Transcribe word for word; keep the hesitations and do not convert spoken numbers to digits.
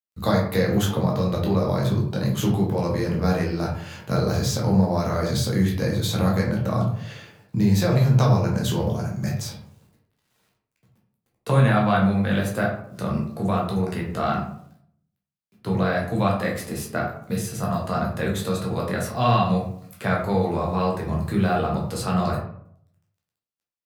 kaikkea uskomatonta tulevaisuutta niin sukupolvien välillä tällaisessa omavaraisessa yhteisössä rakennetaan, niin se on ihan tavallinen suomalainen metsä. Toinen avain mun mielestä tuon kuvan tulkintaan tulee kuvatekstistä, missä sanotaan, että yksitoistavuotias Aamu käy koulua Valtimon kylällä, mutta sanoo,